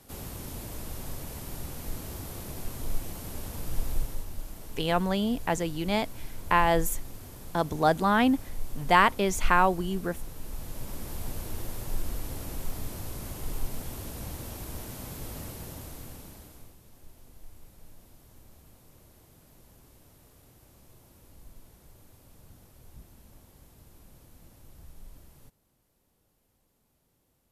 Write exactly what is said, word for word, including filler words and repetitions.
family, as a unit, as a bloodline, that is how we ref-